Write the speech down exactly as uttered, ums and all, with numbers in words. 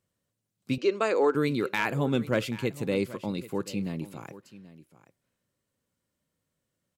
Begin by ordering your at-home impression kit today for only fourteen ninety-five dollars.